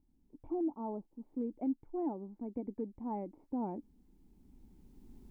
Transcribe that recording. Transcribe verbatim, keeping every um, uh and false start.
ten hours to sleep and twelve if I get a good tired start.